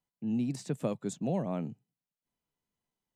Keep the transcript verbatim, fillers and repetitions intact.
needs to focus more on